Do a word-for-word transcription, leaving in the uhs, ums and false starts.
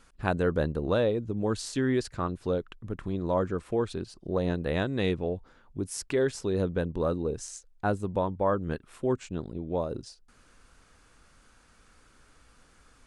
Had there been delay, the more serious conflict between larger forces, land and naval, would scarcely have been bloodless, as the bombardment fortunately was.